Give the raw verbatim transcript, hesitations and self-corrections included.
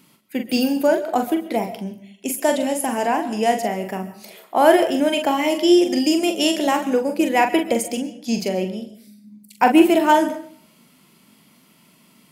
फिर team work और फिर ट्रैकिंग, इसका जो है सहारा लिया जाएगा। और इन्होंने कहा है कि दिल्ली में एक लाख लोगों की रैपिड टेस्टिंग की जाएगी। अभी फ़िलहाल